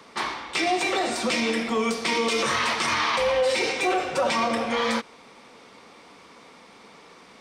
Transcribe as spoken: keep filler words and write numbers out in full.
깨지는 소리는 굿굿 시끄럽다 하는